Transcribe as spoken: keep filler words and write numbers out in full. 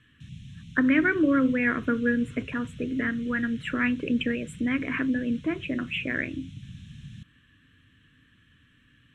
I'm never more aware of a room's acoustic than when I'm trying to enjoy a snack I have no intention of sharing.